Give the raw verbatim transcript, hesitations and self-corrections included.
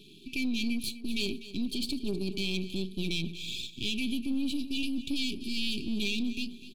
Manage করে আমি চেষ্টা করবো এটা আর কি করে। আর যদি তুমি সকালে উঠে যে ব্যায়ামটা